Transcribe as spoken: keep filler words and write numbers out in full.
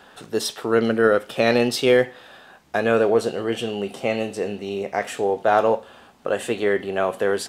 This perimeter of cannons here. I know there wasn't originally cannons in the actual battle, but I figured, you know, if there was